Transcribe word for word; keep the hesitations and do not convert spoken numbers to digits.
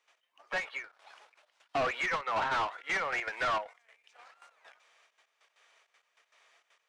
Thank you. Oh, you don't know how. You don't even know.